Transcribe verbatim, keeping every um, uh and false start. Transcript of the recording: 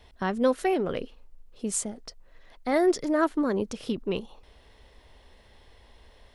"I've no family," he said, "and enough money to keep me."